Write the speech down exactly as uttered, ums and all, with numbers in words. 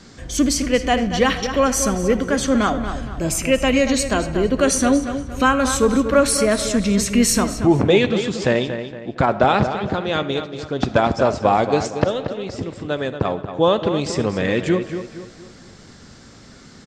Subsecretário de Articulação Educacional da Secretaria de Estado da Educação, fala sobre o processo de inscrição. Por meio do SUSEM, o cadastro e encaminhamento dos candidatos às vagas, tanto no ensino fundamental quanto no ensino médio,